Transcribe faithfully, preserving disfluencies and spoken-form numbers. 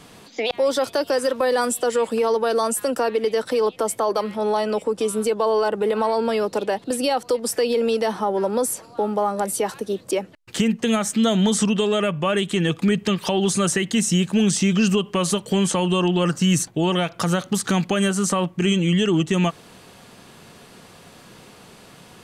Ол жақта қазір байланыста жоқ, ұялы байланыстың кабелі де қиылып тасталды. Онлайн оқу кезінде балалар білім ала алмай отырды. Бізге автобуста келмейді, ауылымыз бомбаланған сияқты кейіпте. Кенттің астында мыс рудалары бар екен. Үкіметтің қаулысына сәйкес екі мың сегіз жүз отбасы қоныс аударулары тиіс. Оларға Қазақмыс компаниясы салып берген үйлер өте